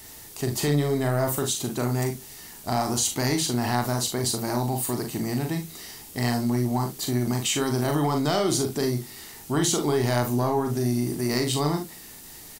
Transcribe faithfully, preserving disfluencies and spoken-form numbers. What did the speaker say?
continuing their efforts to donate uh, the space and to have that space available for the community. And we want to make sure that everyone knows that they recently have lowered the, the age limit.